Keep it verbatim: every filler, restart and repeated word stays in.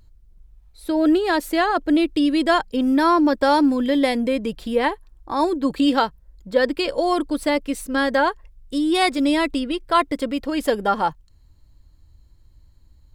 सोनी आसेआ अपने टीवी दा इन्ना मता मुल्ल लैंदे दिक्खियै अऊं दुखी हा जद् के होर कुसै किसमै दा इ'यै जनेहा टीवी घट्ट च बी थ्होई सकदा हा।